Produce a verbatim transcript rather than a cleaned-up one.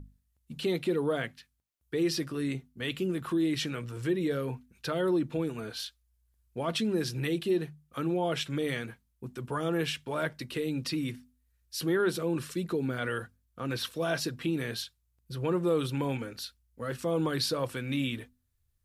You can't get erect, basically making the creation of the video entirely pointless. Watching this naked, unwashed man with the brownish, black, decaying teeth smear his own fecal matter on his flaccid penis is one of those moments where I found myself in need